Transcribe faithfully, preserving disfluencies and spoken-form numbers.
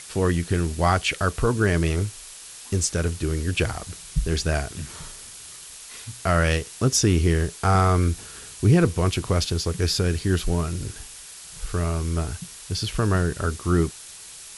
for you can watch our programming instead of doing your job. There's that. All right, let's see here. Um, we had a bunch of questions. Like I said, here's one from, uh, this is from our, our group.